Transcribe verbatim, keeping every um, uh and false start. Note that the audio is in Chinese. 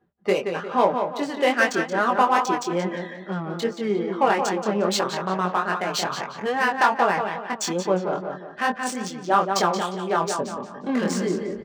对，然后就是对他姐姐，然后包括姐姐，嗯，就是后来结婚有小孩，妈妈帮他带小孩。可是他到后来他结婚了，他自己要教书要什么，可是